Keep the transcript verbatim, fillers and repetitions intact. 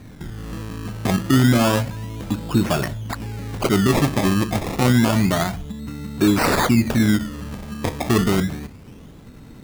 an email equivalent. So basically a phone number is simply a coded